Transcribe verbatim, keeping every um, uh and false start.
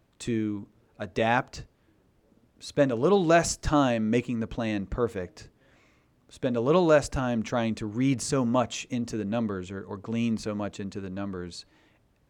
to adapt, spend a little less time making the plan perfect, spend a little less time trying to read so much into the numbers or, or glean so much into the numbers,